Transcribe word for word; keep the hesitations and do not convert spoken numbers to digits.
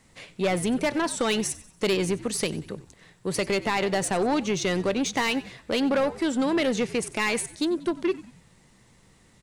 e as internações, treze por cento. O secretário da Saúde, Jean Gorenstein, lembrou que os números de fiscais quintuplicam